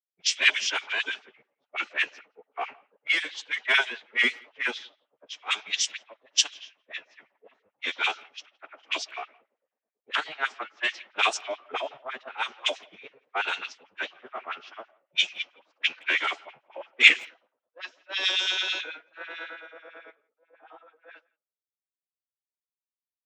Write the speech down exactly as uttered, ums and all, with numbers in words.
Maybe somebody years together, years, as well as church, and you got Oscar. Anhänger von Celtic Glasgow glauben heute Abend auf jeden Fall an das Modell ihrer Mannschaft gegen den Träger von VfB.